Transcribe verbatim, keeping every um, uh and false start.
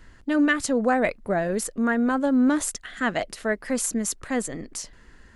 No matter where it grows, my mother must have it for a Christmas present.